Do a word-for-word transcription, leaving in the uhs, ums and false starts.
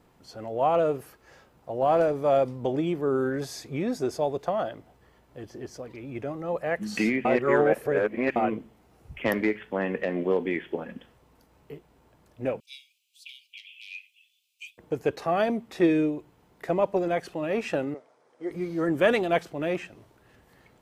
And a lot of a lot of uh, believers use this all the time. It's it's like you don't know X. Do you think Armageddon can be explained and will be explained? It, no. But the time to come up with an explanation, you're, you're inventing an explanation.